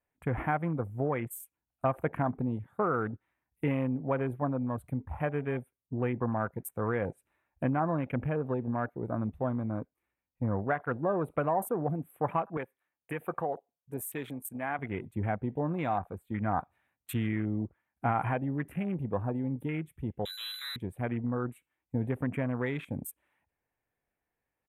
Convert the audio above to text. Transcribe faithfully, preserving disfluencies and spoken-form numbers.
to having the voice of the company heard in what is one of the most competitive labor markets there is. And not only a competitive labor market with unemployment at you know record lows, but also one fraught with difficult decisions to navigate. Do you have people in the office? Do you not? Do you, uh, how do you retain people? How do you engage people? How do you merge you know, different generations?